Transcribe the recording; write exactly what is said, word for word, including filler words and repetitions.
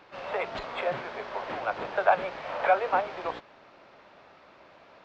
sette, cerchio che fortuna senza danni tra le mani dello